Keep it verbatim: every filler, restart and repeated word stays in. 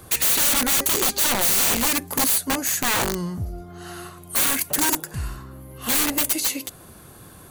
Servetleri kusmuşum. Artık halvete çek.